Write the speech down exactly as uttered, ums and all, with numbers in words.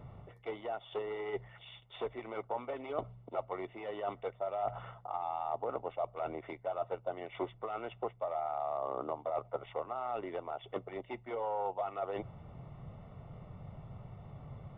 que ya se se firme el convenio, la policía ya empezará a, bueno, pues a planificar, a hacer también sus planes, pues para nombrar personal y demás. En principio van a venir